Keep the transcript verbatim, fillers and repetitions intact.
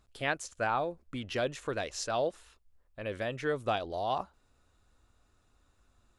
Canst thou be judge for thyself, an avenger of thy law?